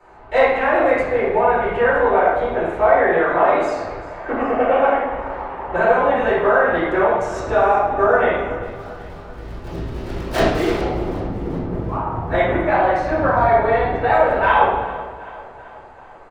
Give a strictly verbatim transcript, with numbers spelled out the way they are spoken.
It kind of makes me want to be careful about keeping fire near mice. Not only do they burn, they don't stop burning. And people. Hey, we've got like super high winds. That was out.